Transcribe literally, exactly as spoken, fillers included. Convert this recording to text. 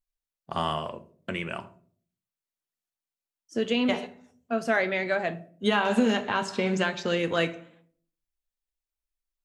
uh, an email. So James, yeah. oh, sorry, Mary, go ahead. Yeah, I was going to ask James actually, like,